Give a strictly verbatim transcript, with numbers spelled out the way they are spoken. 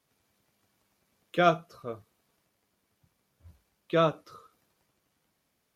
Quatre. Quatre.